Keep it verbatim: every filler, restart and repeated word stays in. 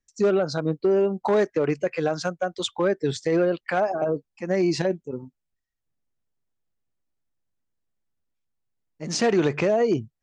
asistido al lanzamiento de un cohete, ahorita que lanzan tantos cohetes, usted ha ido al, Ca- al Kennedy Center. ¿En serio le queda ahí?